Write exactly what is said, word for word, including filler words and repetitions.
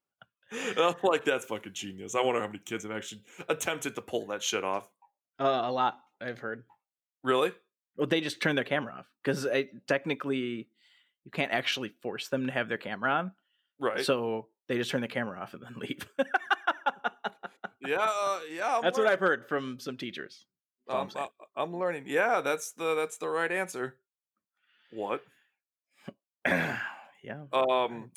I'm like, that's fucking genius. I wonder how many kids have actually attempted to pull that shit off. Uh, a lot, I've heard. Really? Well, they just turn their camera off because technically you can't actually force them to have their camera on. Right. So they just turn the camera off and then leave. yeah, uh, yeah. I'm that's learning. What I've heard from some teachers. Um, I'm, I'm learning. Yeah, that's the that's the right answer. What? yeah. Um.